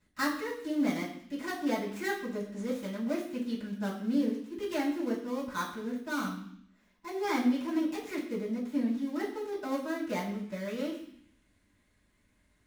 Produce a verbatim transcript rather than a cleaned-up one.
After a few minutes, because he had a cheerful disposition and wished to keep himself amused, he began to whistle a popular song. And then, becoming interested in the tune, he whistled it over again with variations.